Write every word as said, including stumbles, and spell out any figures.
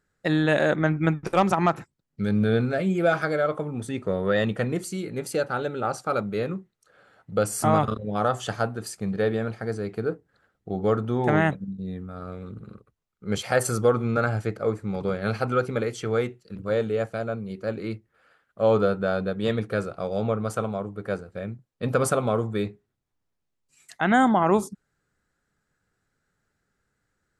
ال- من من الدرامز عامه. من من اي بقى حاجه ليها علاقه بالموسيقى يعني. كان نفسي نفسي اتعلم العزف على البيانو، بس ما اه ما اعرفش حد في اسكندريه بيعمل حاجه زي كده. وبرضو تمام. يعني ما مش حاسس برضو ان انا هفيت قوي في الموضوع يعني. أنا لحد دلوقتي ما لقيتش هوايه الهوايه اللي هي فعلا يتقال ايه، اه ده ده ده بيعمل كذا، او عمر مثلا معروف بكذا. فاهم؟ انت مثلا معروف بايه؟ انا معروف